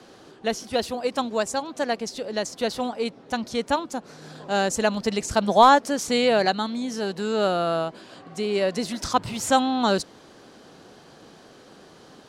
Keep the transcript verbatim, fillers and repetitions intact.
La situation est angoissante, la, question, la situation est inquiétante. Euh, c'est la montée de l'extrême droite, c'est euh, la mainmise de, euh, des, des ultra-puissants. Euh,